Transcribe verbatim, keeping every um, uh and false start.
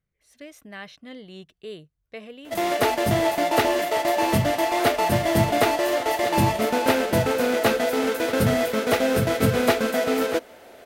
Swiss national league ए पहली